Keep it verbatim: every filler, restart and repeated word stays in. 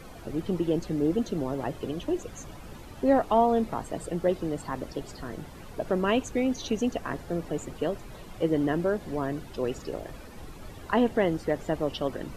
that we can begin to move into more life-giving choices. We are all in process, and breaking this habit takes time. But from my experience, choosing to act from a place of guilt is a number one joy stealer. I have friends who have several children.